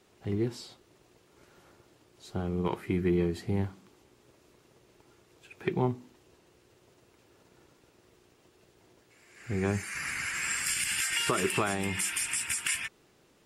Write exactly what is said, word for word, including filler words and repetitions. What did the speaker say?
alias. So we've got a few videos here. Just pick one. There you go. Started playing.